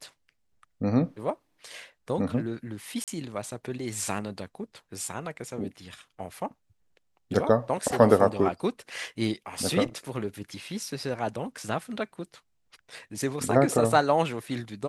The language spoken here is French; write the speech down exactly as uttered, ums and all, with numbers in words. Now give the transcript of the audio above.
Mhm, Tu vois? Donc, mhm. le, le fils, il va s'appeler Zanodakut. Zana, que ça veut dire enfant. Tu vois? D'accord. Donc, c'est Enfant de l'enfant de Rakut. Rakut. Et D'accord. ensuite, pour le petit-fils, ce sera donc Zafndakut. C'est pour ça que ça D'accord. s'allonge au fil du